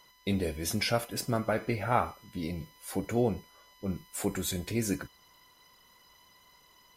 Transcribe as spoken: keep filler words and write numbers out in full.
In der Wissenschaft ist man bei pH wie in Photon und Photosynthese geblieben.